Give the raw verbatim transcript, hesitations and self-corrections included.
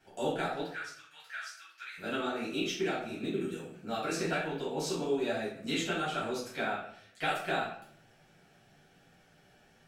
ó ká podcastu, podcastu, ktorý je venovaný inšpiratívnym ľuďom. No a presne takouto osobou je aj dnešná naša hostka Katka